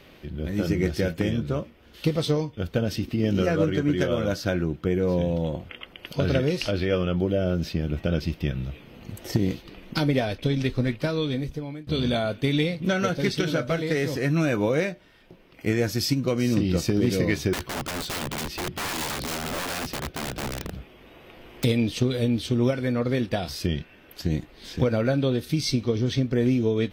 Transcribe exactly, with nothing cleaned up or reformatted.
Me dice que esté atento. ¿Qué pasó? Lo están asistiendo. Y algo en temita con la salud, pero... Sí. ¿Otra ha, vez? Ha llegado una ambulancia, lo están asistiendo. Sí. Ah, mira, estoy desconectado de, en este momento de la tele. No, no, es que esto esa parte es, es nuevo, ¿eh? Es de hace cinco minutos. Sí, se pero... dice que se descompensó al principio. En su, en su lugar de Nordelta. Sí, sí, sí. Bueno, hablando de físico, yo siempre digo, Beto,